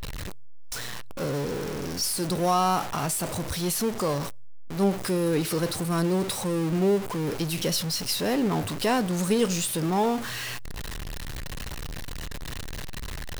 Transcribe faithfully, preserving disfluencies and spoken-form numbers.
euh, ce droit à s'approprier son corps. Donc euh, il faudrait trouver un autre mot que éducation sexuelle, mais en tout cas d'ouvrir justement